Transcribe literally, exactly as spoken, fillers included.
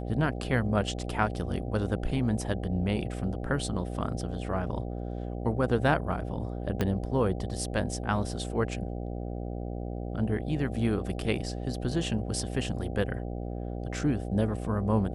did not care much to calculate whether the payments had been made from the personal funds of his rival, or whether that rival had been employed to dispense Alice's fortune. Under either view of the case, his position was sufficiently bitter. The truth never for a moment